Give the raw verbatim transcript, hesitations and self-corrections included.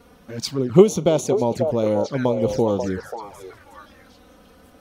It's really Who's the best at multiplayer among the four of you?